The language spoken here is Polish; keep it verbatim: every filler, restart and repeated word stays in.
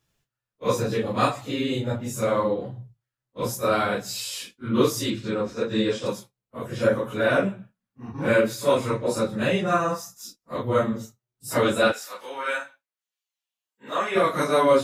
postać jego matki i napisał postać Lucy, którą wtedy jeszcze określał jako Claire. Mhm. Stworzył postać Mayna, ogółem cały zarys fabuły. No i okazało się,